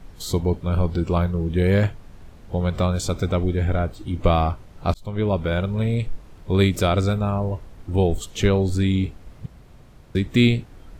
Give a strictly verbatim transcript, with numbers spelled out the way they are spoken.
sobotného deadlineu udeje. Momentálne sa teda bude hrať iba Aston Villa Burnley, Leeds Arsenal, Wolves Chelsea, City,